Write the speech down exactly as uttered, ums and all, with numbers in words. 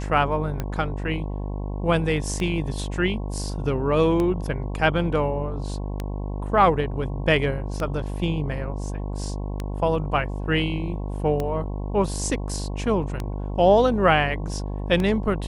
travel in the country when they see the streets, the roads, and cabin doors crowded with beggars of the female sex, followed by three, four, or six children, all in rags and importuned